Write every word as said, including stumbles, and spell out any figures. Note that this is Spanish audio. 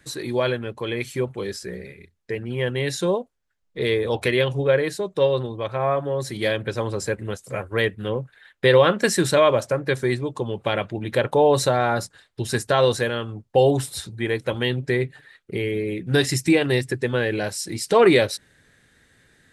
Pues, igual en el colegio, pues eh, tenían eso eh, o querían jugar eso, todos nos bajábamos y ya empezamos a hacer nuestra red, ¿no? Pero antes se usaba bastante Facebook como para publicar cosas, tus estados eran posts directamente, eh, no existían este tema de las historias.